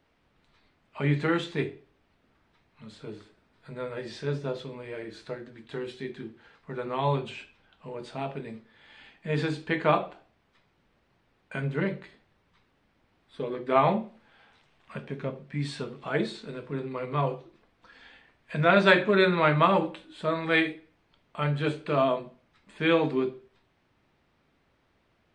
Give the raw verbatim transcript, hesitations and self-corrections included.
"Are you thirsty?" And, says, and then he says that suddenly I started to be thirsty to for the knowledge of what's happening. And he says, "Pick up and drink." So I look down, I pick up a piece of ice and I put it in my mouth. And as I put it in my mouth, suddenly I'm just um, filled with